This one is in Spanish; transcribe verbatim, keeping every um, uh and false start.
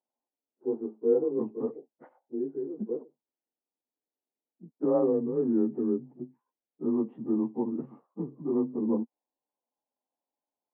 Pues espero, lo espero. Sí, sí, lo espero. Claro, ¿no? Evidentemente. El ochenta y dos por ciento de las personas.